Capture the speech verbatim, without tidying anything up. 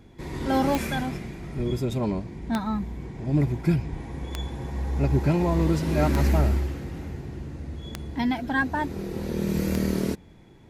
Lurus terus. Lurus terus rono. Heeh. Oh, mlebu gang. Mlebu gang mau lurus lewat aspal. Enek perapat.